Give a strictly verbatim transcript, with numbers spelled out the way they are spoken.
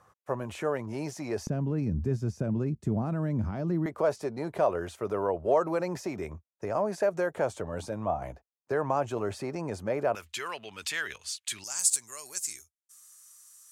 From ensuring easy assembly and disassembly to honoring highly requested new colors for their award-winning seating, they always have their customers in mind. Their modular seating is made out of durable materials to last and grow with you.